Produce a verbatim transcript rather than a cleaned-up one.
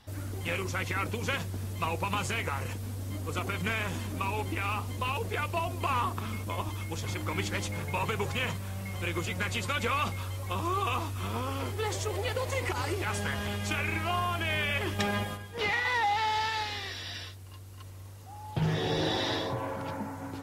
Nie ruszaj się, Arturze! Małpa ma zegar. To zapewne małpia, małpia bomba! O, muszę szybko myśleć, bo wybuchnie. Który guzik nacisnąć? O! O! Leszczu, nie dotykaj! Jasne! Czerwony! Nie!